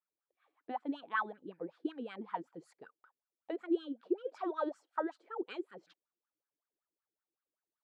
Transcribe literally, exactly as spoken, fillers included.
Bethany Allen Abrahamian has the scoop. Bethany, can you tell us first, who is this